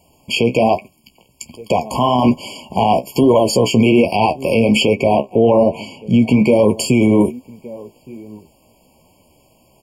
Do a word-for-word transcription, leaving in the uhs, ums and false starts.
shakeout dot com uh, through our social media at the A M Shakeout, or you can go to